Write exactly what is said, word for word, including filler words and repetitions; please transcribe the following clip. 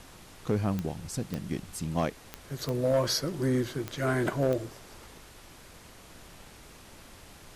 佢向皇室人員致哀。It's a loss that leaves a giant hole.